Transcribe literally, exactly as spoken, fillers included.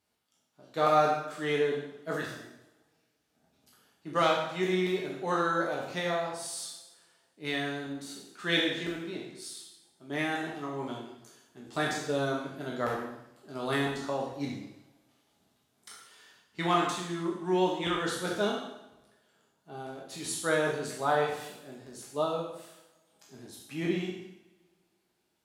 God created everything. He brought beauty and order out of chaos and created human beings, a man and a woman, and planted them in a garden in a land called Eden. He wanted to rule the universe with them, uh, to spread his life and his love and his beauty